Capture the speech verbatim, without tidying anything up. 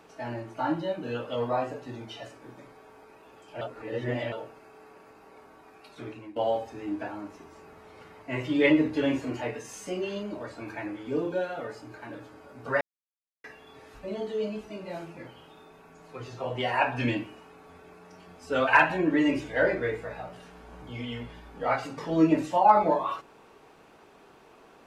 and then stand jump, they'll, they'll rise up to do chest moving. Okay, there's your elbow. So we can evolve to the imbalances. And if you end up doing some type of singing or some kind of yoga or some kind of breath, then you'll do anything down here, which is called the abdomen. So abdomen breathing is very great for health. You, you, you're actually pulling in far more oxygen